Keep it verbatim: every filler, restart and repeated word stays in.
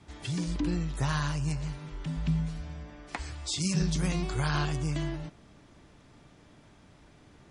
People dying, children crying.